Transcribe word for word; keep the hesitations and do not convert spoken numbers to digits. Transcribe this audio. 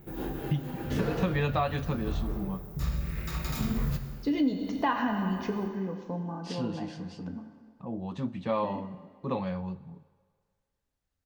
特别的大就特别的舒服吗？就是你大汗淋漓之后不是有风吗？是是是是的。啊，我就比较不懂哎，我